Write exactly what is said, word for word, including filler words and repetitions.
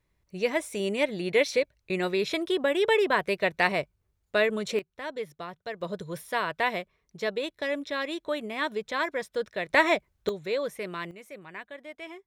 यह senior leadership innovation की बड़ी बड़ी बातें करता है पर मुझे तब इस बात पर बहुत गुस्सा आता है जब एक कर्मचारी कोई नया विचार प्रस्तुत करता है तो वे उसे मानने से मना कर देते हैं।